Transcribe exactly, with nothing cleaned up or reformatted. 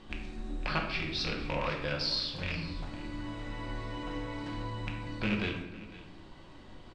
patchy so far, I guess. I mean, been a bit